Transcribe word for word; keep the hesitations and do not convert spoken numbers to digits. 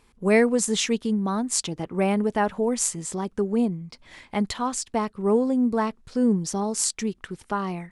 Where was the shrieking monster that ran without horses like the wind, and tossed back rolling black plumes all streaked with fire?